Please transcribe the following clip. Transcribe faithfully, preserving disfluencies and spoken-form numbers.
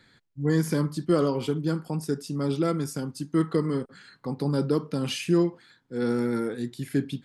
Oui, c'est un petit peu. Alors, j'aime bien prendre cette image-là, mais c'est un petit peu comme euh, quand on adopte un chiot euh, et qui fait pipi